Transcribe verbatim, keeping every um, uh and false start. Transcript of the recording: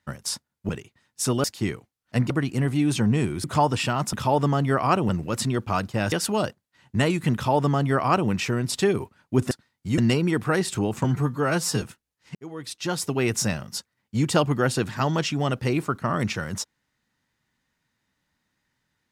It's witty, Celeste Q, and Liberty interviews or news. Call the shots and call them on your auto and what's in your podcast. Guess what? Now you can call them on your auto insurance too. With the You Can Name Your Price tool from Progressive. It works just the way it sounds. You tell Progressive how much you want to pay for car insurance,